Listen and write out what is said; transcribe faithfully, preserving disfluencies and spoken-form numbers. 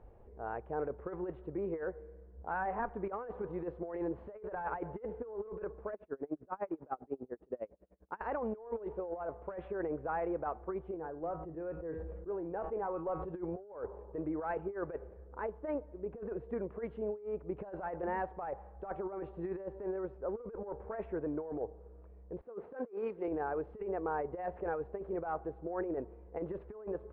Uh, I count it a privilege to be here. I have to be honest with you this morning and say that I, I did feel a little bit of pressure and anxiety about being here today. I, I don't normally feel a lot of pressure and anxiety about preaching. I love to do it. There's really nothing I would love to do more than be right here. But I think because it was student preaching week, because I had been asked by Doctor Rummage to do this, then there was a little bit more pressure than normal. And so Sunday evening, uh, I was sitting at my desk and I was thinking about this morning and, and just feeling this